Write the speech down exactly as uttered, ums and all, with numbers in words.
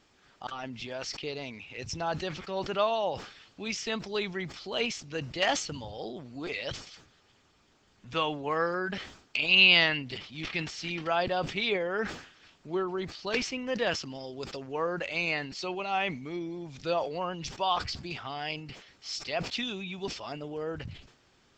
I'm just kidding. It's not difficult at all. We simply replace the decimal with the word and. You can see right up here, we're replacing the decimal with the word and. So when I move the orange box behind step two, you will find the word